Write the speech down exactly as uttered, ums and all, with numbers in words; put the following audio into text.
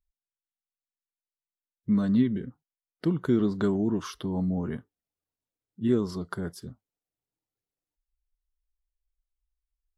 На небе только и разговоров, что о море и о закате.